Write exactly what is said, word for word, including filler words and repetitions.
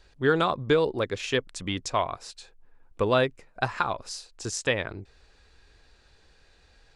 We are not built like a ship to be tossed, but like a house to stand.